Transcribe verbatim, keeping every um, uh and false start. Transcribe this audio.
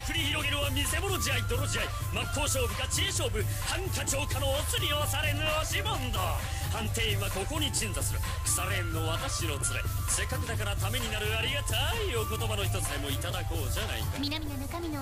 繰り広げるは見せ物試合泥試合真っ向勝負か知恵勝負ハンカチョウかのオスに押されぬ押し問答判定員はここに鎮座する腐れ縁の私の連れせっかくだからためになるありがたいお言葉の一つでもいただこうじゃないか。南の中身の